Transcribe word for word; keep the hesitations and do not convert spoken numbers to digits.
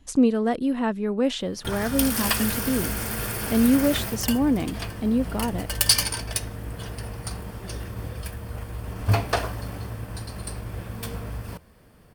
asked me to let you have your wishes wherever you happen to be. And you wished this morning, and you've got it.